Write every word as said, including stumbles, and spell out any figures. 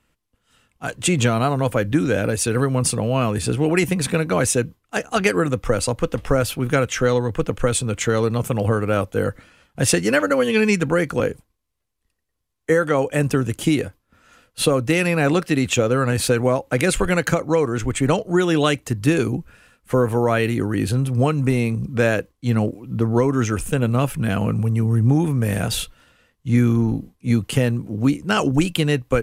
Uh, gee, John, I don't know if I do that. I said, every once in a while. He says, well, what do you think is going to go? I said, I, I'll get rid of the press. I'll put the press. We've got a trailer. We'll put the press in the trailer. Nothing will hurt it out there. I said, you never know when you're going to need the brake lathe. Ergo, enter the Kia. So Danny and I looked at each other, and I said, well, I guess we're going to cut rotors, which we don't really like to do for a variety of reasons. One being that, you know, the rotors are thin enough now, and when you remove mass, you you can we not weaken it, but